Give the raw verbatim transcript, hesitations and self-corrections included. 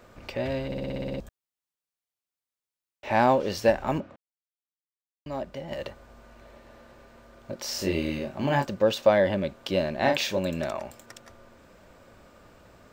Okay. How is that? I'm not dead. Let's see. I'm gonna have to burst fire him again. Actually, no.